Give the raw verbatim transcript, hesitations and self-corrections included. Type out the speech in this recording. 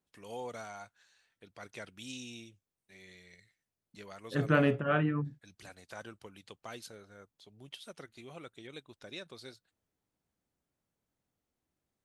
Explora, el Parque Arví, eh, llevarlos El a la, planetario. el planetario, el pueblito paisa, o sea, son muchos atractivos a los que a ellos les gustaría. Entonces,